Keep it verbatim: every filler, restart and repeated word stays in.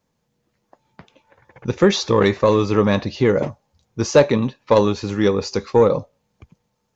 The first story follows the romantic hero; the second follows his realistic foil.